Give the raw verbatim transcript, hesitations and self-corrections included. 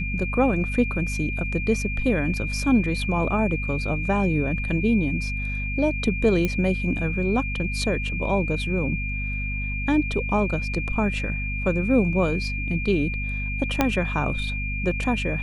the growing frequency of the disappearance of sundry small articles of value and convenience led to Billy's making a reluctant search of Olga's room, and to Olga's departure, for the room was, indeed, a treasure house, the treasure